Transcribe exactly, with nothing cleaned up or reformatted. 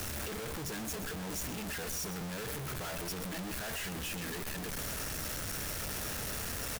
It represents and promotes the interests of American providers of manufacturing machinery and equipment.